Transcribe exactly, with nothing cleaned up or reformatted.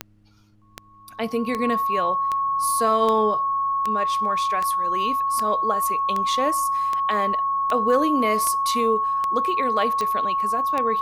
I think you're going to feel so much more stress relief, so less anxious, and a willingness to look at your life differently, because that's why we're